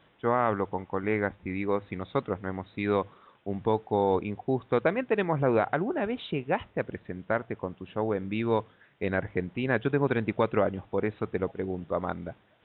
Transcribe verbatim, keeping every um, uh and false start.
yo hablo con colegas y digo, si nosotros no hemos sido un poco injustos, también tenemos la duda, ¿alguna vez llegaste a presentarte con tu show en vivo en Argentina? Yo tengo treinta y cuatro años, por eso te lo pregunto, Amanda.